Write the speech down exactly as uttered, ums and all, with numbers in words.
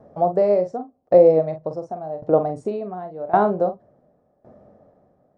de eso, eh, mi esposo se me desploma encima llorando.